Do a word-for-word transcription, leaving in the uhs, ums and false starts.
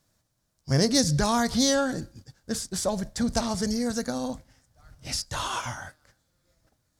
When it gets dark here, this is over two thousand years ago, it's dark.